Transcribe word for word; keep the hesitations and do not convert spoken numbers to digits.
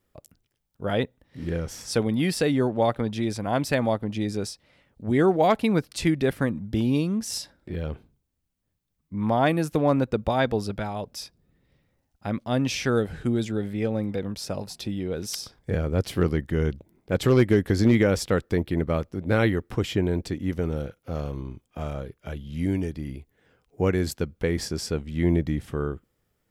right? Yes. So when you say you're walking with Jesus and I'm saying walking with Jesus, we're walking with two different beings. Yeah. Mine is the one that the Bible's about. I'm unsure of who is revealing themselves to you as. Yeah, that's really good. That's really good, because then you got to start thinking about, now you're pushing into even a, um, a a unity. What is the basis of unity for